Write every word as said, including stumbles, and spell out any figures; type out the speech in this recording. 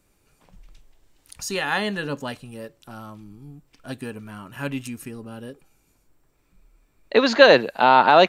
So yeah, I ended up liking it um, a good amount. How did you feel about it? It was good. Uh, I like